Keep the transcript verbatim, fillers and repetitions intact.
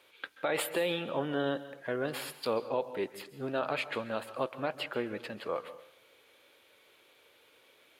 By staying on an Arianesque orbit, lunar astronauts automatically return to Earth.